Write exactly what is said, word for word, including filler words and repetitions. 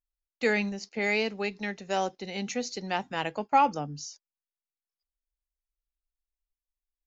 During this period, Wigner developed an interest in mathematical problems.